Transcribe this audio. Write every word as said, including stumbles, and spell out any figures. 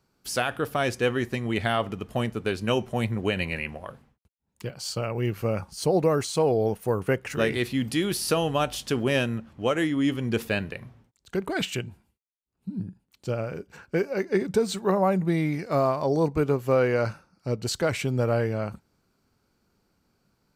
sacrificed everything we have to the point that there's no point in winning anymore. Yes, uh, we've uh, sold our soul for victory. Like, if you do so much to win, what are you even defending? It's a good question. Hmm. Uh, it, it does remind me uh, a little bit of a, a discussion that I uh,